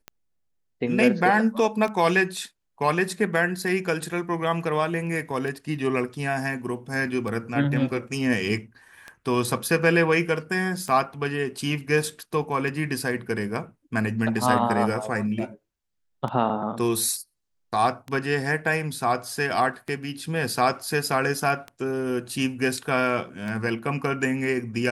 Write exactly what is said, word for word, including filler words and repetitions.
नहीं, सिंगर्स के बैंड तो अलावा? अपना कॉलेज कॉलेज के बैंड से ही कल्चरल प्रोग्राम करवा लेंगे। कॉलेज की जो लड़कियां हैं, ग्रुप है जो हम्म भरतनाट्यम हम्म। करती हैं एक, तो सबसे पहले वही करते हैं सात बजे। चीफ गेस्ट तो कॉलेज ही डिसाइड करेगा, मैनेजमेंट हाँ डिसाइड हाँ करेगा फाइनली। हाँ हाँ। तो सात बजे है टाइम, सात से आठ के बीच में, सात से साढ़े सात चीफ गेस्ट का वेलकम कर देंगे, एक दिया